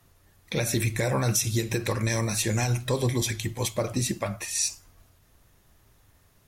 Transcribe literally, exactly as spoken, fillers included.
Clasificaron al siguiente torneo nacional todos los equipos participantes.